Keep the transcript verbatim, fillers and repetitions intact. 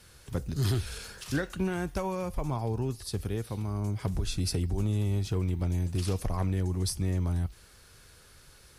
بدلت. لكن توا فما عروض سفري فما محبوش يسيبوني جاوني بني دي زوفر عاملين والوسني معناها